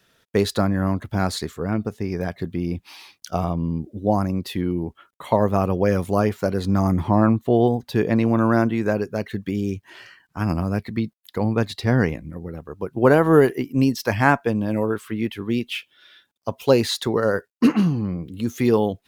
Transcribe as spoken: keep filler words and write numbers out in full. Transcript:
based on your own capacity for empathy. That could be um, wanting to carve out a way of life that is non-harmful to anyone around you. That that could be, I don't know, that could be going vegetarian or whatever. But whatever it needs to happen in order for you to reach a place to where you feel